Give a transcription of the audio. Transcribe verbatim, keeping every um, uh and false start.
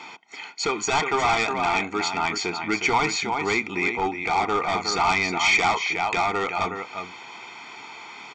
So Zechariah nine verse nine says, "Rejoice greatly, O daughter of Zion, shout, daughter of